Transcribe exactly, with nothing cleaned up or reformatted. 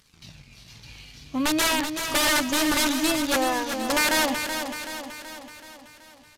У меня скоро день рождения, Дора.